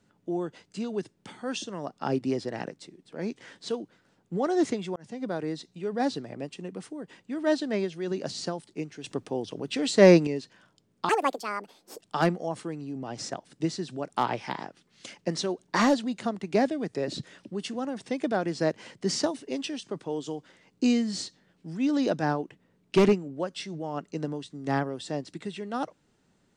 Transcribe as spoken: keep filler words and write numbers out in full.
or deal with personal ideas and attitudes, right? So one of the things you want to think about is your resume. I mentioned it before. Your resume is really a self-interest proposal. What you're saying is, I would like a job. I'm offering you myself. This is what I have. And so as we come together with this, what you want to think about is that the self-interest proposal is really about getting what you want in the most narrow sense, because you're not